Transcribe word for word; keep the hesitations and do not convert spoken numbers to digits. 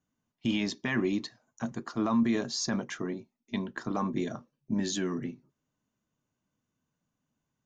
He is buried at the Columbia Cemetery in Columbia, Missouri.